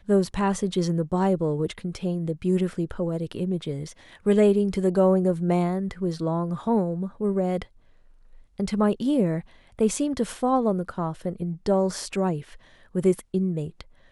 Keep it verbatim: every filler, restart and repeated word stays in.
those passages in the Bible which contain the beautifully poetic images relating to the going of man to his long home were read, and to my ear they seemed to fall on the coffin in dull strife with its inmate,